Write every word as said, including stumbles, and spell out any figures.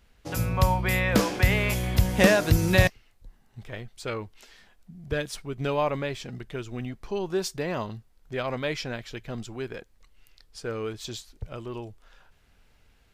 Okay, so that's with no automation, because when you pull this down, the automation actually comes with it. So it's just a little